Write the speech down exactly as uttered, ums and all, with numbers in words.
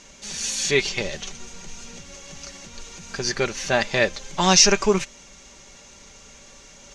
thick head. Because he's got a fat head. Oh, I should have called him